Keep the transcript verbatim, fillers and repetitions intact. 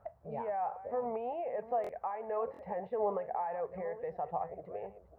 Yeah. Yeah, for me, it's like I know it's attention when like I don't care if they stop talking to me.